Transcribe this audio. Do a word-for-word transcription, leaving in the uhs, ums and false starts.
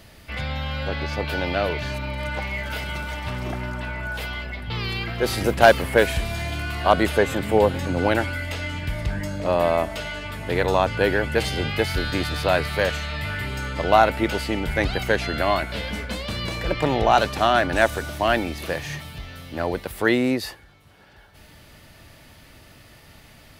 Like there's something in those. This is the type of fish I'll be fishing for in the winter. Uh, they get a lot bigger. This is a, this is a decent sized fish. A lot of people seem to think the fish are gone. Got to put in a lot of time and effort to find these fish. You know, with the freeze,